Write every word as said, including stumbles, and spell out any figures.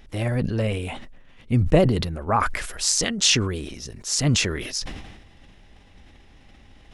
There it lay, embedded in the rock for centuries and centuries.